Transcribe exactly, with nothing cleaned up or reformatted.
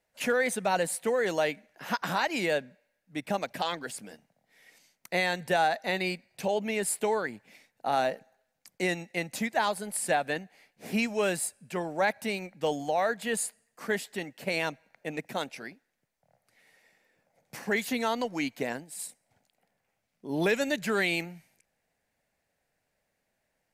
curious about his story, like, how, how do you become a congressman? And uh, and he told me his story. Uh, in, in two thousand seven, he was directing the largest Christian camp in the country, preaching on the weekends, living the dream,